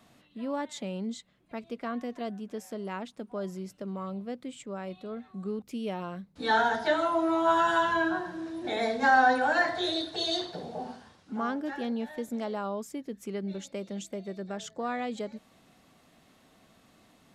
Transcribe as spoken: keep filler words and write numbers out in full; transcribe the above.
Jua Change, praktikante e traditës së lashtë të poezisë të mangëve të quajtur Gutia. Mangët janë një fiz nga Laosi, të cilët mbështeten Shtetet e Bashkuara gjatë